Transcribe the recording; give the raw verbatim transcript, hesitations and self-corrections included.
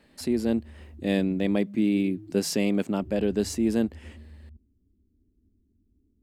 season, and they might be the same, if not better, this season.